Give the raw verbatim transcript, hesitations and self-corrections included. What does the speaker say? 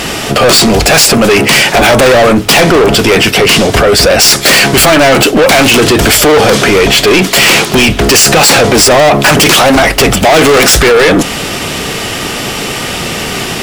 personal testimony and how they are integral to the educational process. We find out what Angela did before her PhD. We discuss her bizarre anticlimactic Viva experience.